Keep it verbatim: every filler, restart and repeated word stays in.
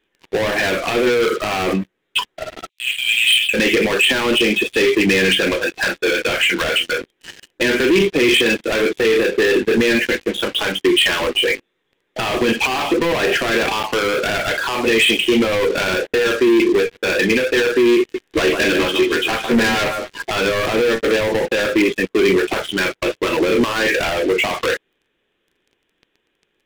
or have other, um, uh, to make it more challenging to safely manage them with intensive induction regimens. And for these patients, I would say that the, the management can sometimes be challenging. Uh, when possible, I try to offer a, a combination chemotherapy uh, with uh, immunotherapy, like rituximab. Uh, there are other available therapies, including rituximab plus lenalidomide, uh, which offer